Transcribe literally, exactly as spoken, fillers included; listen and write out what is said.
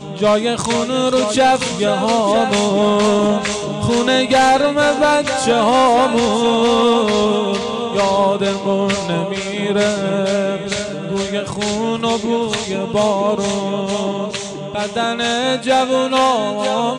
جای خون رو چفگه هامون، خون گرم بچه هامون یادمون نمیره، بوی خون و بوی بارون بدن جوونا